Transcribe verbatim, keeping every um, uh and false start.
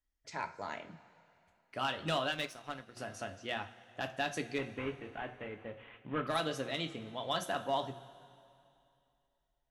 tack line. Got it. No, that makes one hundred percent sense. Yeah, that that's a good basis, I'd say, that regardless of anything, once that ball